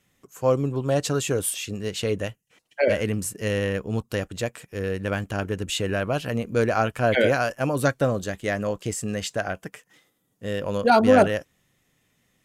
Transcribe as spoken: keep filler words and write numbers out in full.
formül bulmaya çalışıyoruz şimdi şeyde. Evet. Elimiz e, Umut da yapacak. E, Levent abi'de de bir şeyler var. Hani böyle arka arkaya evet. ama uzaktan olacak. Yani o kesinleşti artık. E, onu ya bir Murat, araya